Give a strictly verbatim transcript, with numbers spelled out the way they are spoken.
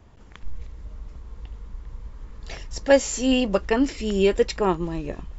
спасибо конфеточка моя